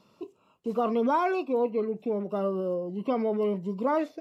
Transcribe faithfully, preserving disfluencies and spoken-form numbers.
I carnevali che oggi è l'ultimo, diciamo, di Grace,